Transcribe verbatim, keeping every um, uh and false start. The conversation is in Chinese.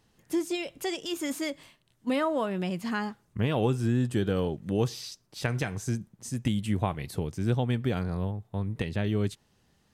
这句这个意思是没有我也没差。没有，我只是觉得我想讲是是第一句话没错，只是后面不想想说哦，你等一下又会